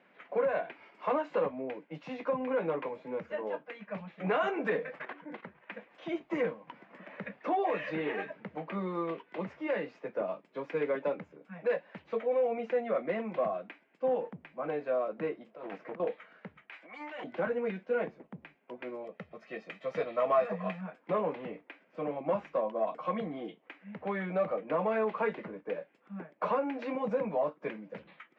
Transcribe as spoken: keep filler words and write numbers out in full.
これ話したらもういちじかんぐらいになるかもしれないですけど、ちょっといいかもしれない。なんで聞いてよ。当時僕お付き合いしてた女性がいたんです、はい、でそこのお店にはメンバーとマネージャーで行ったんですけど、みんなに誰にも言ってないんですよ、僕のお付き合いしてる女性の名前とか。なのにそのマスターが紙にこういうなんか名前を書いてくれて、はい、漢字も全部合ってるみたいな。